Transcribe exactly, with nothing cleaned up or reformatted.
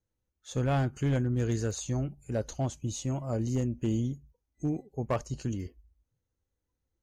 Cela inclut la numérisation et la transmission à l'I N P I ou aux particuliers.